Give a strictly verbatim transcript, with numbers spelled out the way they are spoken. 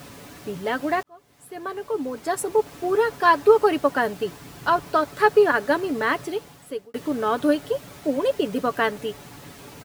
पिला गुड़ाक सेमानको मोजा सब पूरा कादुआ करि पकांती आ तथापि आगामी मैच रे से गुडी को न धोइकी पुणी पिंधि पकांती।